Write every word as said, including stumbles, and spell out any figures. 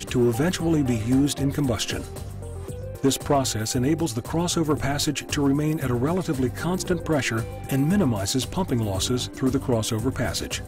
to eventually be used in combustion. This process enables the crossover passage to remain at a relatively constant pressure and minimizes pumping losses through the crossover passage.